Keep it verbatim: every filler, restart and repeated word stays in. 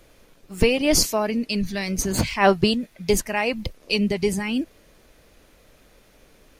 Various foreign influences have been described in the design.